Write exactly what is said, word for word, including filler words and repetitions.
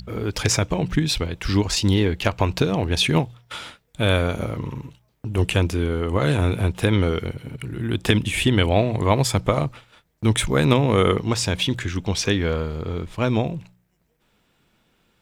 euh, très sympa en plus, bah, toujours signé Carpenter, bien sûr. Euh, donc un, de, ouais, un, un thème, euh, le, le thème du film est vraiment, vraiment sympa. Donc ouais, non, euh, moi c'est un film que je vous conseille euh, vraiment.